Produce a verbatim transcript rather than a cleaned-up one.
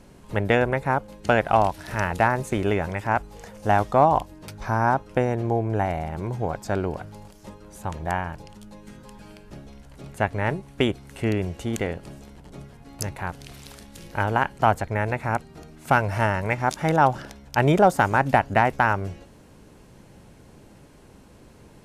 เหมือนเดิมนะครับเปิดออกหาด้านสีเหลืองนะครับแล้วก็พับเป็นมุมแหลมหัวจรวดสองด้านจากนั้นปิดคืนที่เดิมนะครับเอาละต่อจากนั้นนะครับฝั่งหางนะครับให้เราอันนี้เราสามารถดัดได้ตาม